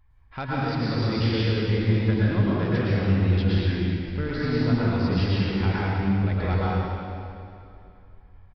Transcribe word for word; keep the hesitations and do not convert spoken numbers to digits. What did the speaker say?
Having this conversation, there's a lot of veterans in the industry. Very similar conversation we had like last